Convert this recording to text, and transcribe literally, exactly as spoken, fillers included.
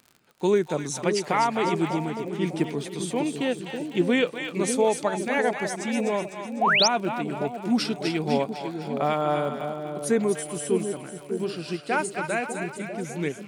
Коли там з батьками, і ви думаєте тільки про стосунки, і ви на свого партнера постійно давите його, пушите його а, цими от стосунками. Тому що життя складається не тільки з них.